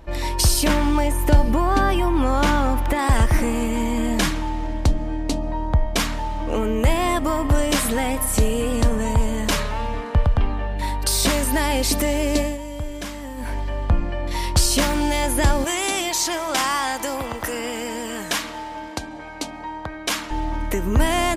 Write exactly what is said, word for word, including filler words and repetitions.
що ми з тобою, мов птахи, у небо би злетіли. Чи знаєш ти, що не залишила думки? Ти в мене